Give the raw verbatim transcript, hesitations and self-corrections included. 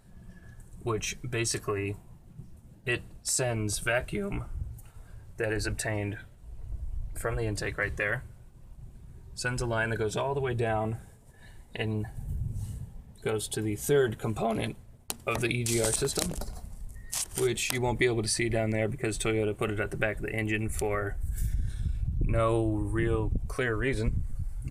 which basically it sends vacuum that is obtained from the intake right there, sends a line that goes all the way down and goes to the third component of the E G R system, which you won't be able to see down there because Toyota put it at the back of the engine for no real clear reason.